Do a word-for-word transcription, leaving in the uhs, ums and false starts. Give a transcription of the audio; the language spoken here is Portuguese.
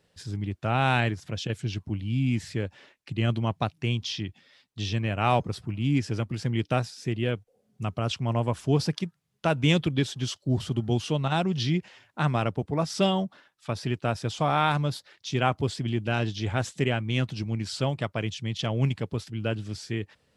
militares, para chefes de polícia, criando uma patente de general para as polícias. A polícia militar seria, na prática, uma nova força que está dentro desse discurso do Bolsonaro de armar a população, facilitar acesso a armas, tirar a possibilidade de rastreamento de munição, que aparentemente é a única possibilidade de você